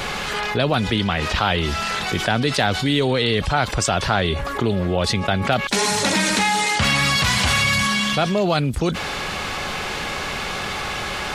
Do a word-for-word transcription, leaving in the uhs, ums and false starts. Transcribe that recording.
และวันปีใหม่ไทยติดตามได้จาก วี โอ เอ ภาคภาษาไทยกรุงวอชิงตันครับครับเมื่อวันพุธ